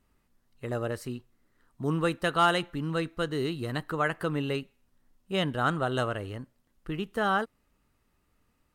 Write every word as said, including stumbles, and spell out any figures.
இளவரசி, முன்வைத்த காலை பின்வைப்பது எனக்கு வழக்கமில்லை என்றான் வல்லவரையன். பிடித்தால்